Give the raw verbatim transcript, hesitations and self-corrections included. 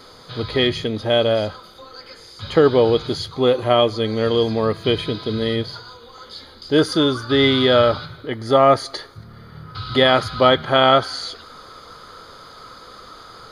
applications had a turbo with the split housing. They're a little more efficient than these. This is the uh, exhaust gas bypass